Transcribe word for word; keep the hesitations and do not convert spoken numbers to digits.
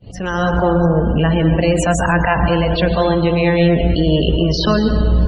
Relacionada con las empresas A C A Electrical Engineering y Insol.